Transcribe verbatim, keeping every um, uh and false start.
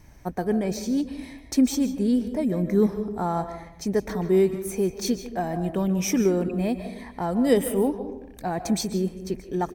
Taganashi timshi di ta yongyu jinda tangbe che chik nidon nishulo ne ngösu timshi di chik lak